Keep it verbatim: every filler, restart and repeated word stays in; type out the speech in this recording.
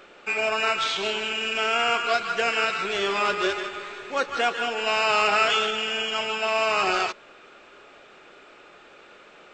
نفس ما قدمت لغد واتقوا الله إن الله